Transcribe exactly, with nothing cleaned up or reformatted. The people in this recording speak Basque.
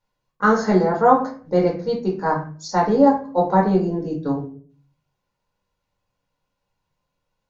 Angel Errok bere kritika sariak opari egin ditu.